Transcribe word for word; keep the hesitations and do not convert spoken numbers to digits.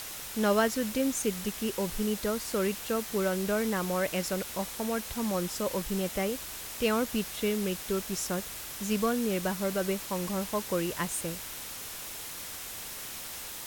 নৱাজুদ্দিন ছিদ্দিকী অভিনীত চৰিত্ৰ পুৰন্দৰ নামৰ এজন অসমৰ্থ মঞ্চ অভিনেতাই তেওঁৰ পিতৃৰ মৃত্যুৰ পিছত জীৱন নিৰ্বাহৰ বাবে সংঘৰ্ষ কৰি আছে।